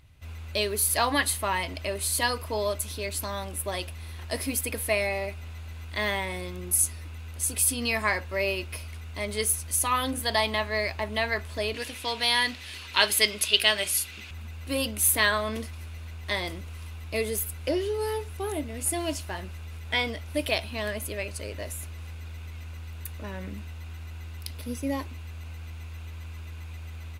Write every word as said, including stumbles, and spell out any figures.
It was so much fun. It was so cool to hear songs like Acoustic Affair and sixteen year Heartbreak, and just songs that I never, I've never played with a full band. All of a sudden take on this big sound, and it was just, it was a lot of fun. It was so much fun. And look at, here, let me see if I can show you this. Um, can you see that?